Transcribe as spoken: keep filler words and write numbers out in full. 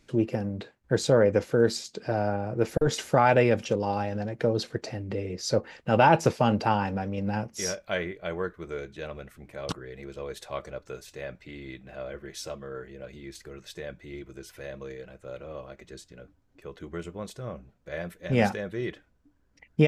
weekend, or sorry, the first uh, the first Friday of July, and then it goes for ten days. So now that's a fun time. I mean, that's yeah. I, I worked with a gentleman from Calgary, and he was always talking up the Stampede and how every summer, you know, he used to go to the Stampede with his family. And I thought, oh, I could just, you know, kill two birds with one stone. Bam, and yeah. the Stampede. Yeah,